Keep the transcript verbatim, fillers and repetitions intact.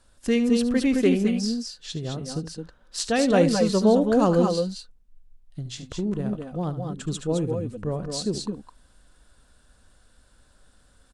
"Things, pretty things," she answered. "Stay laces of all colours." And she pulled out one which was woven of bright silk.